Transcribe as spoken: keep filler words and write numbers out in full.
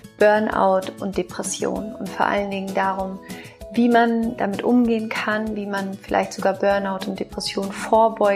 Burnout und Depression und vor allen Dingen darum, wie man damit umgehen kann, wie man vielleicht sogar Burnout und Depression vorbeugen